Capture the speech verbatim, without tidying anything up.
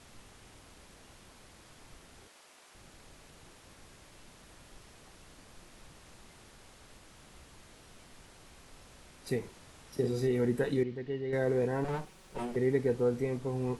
Sí, sí, eso sí, ahorita, y ahorita que llega el verano, es increíble que todo el tiempo es un,